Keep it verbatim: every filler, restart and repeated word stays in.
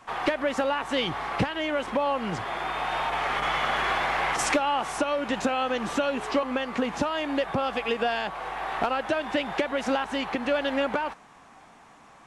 Gebre Selassie, can he respond? Scar so determined, so strong mentally, timed it perfectly there, and I don't think Gebre Selassie can do anything about it.